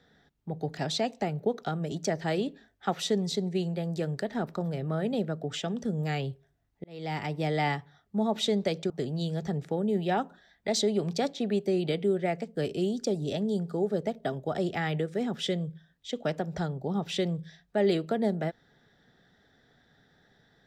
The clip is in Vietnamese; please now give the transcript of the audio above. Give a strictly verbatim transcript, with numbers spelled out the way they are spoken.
Một cuộc khảo sát toàn quốc ở Mỹ cho thấy học sinh, sinh viên đang dần kết hợp công nghệ mới này vào cuộc sống thường ngày. Leila Ayala, một học sinh tại trường tự nhiên ở thành phố New York, đã sử dụng ChatGPT để đưa ra các gợi ý cho dự án nghiên cứu về tác động của a i đối với học sinh, sức khỏe tâm thần của học sinh và liệu có nên bảo